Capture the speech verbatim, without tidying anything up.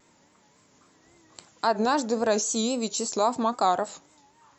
однажды в россии вячеслав макаров